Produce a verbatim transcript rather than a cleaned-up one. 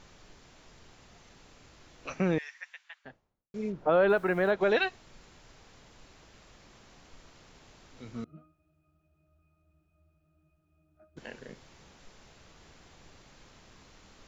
A ver, la primera, ¿cuál era? Uh-huh.